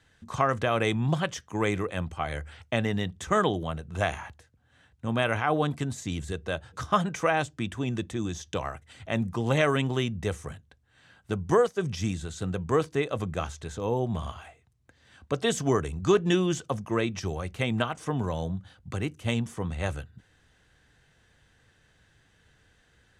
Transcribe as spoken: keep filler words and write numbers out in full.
carved out a much greater empire, and an eternal one at that. No matter how one conceives it, the contrast between the two is stark and glaringly different. The birth of Jesus and the birthday of Augustus, oh my. But this wording, good news of great joy, came not from Rome, but it came from heaven.